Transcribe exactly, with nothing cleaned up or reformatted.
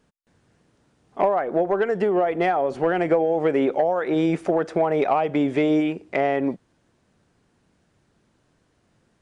All right, what we're going to do right now is we're going to go over the R E four twenty I B V, and